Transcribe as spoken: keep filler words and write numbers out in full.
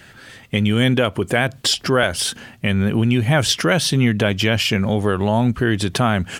And you end up with that stress. And when you have stress in your digestion over long periods of time,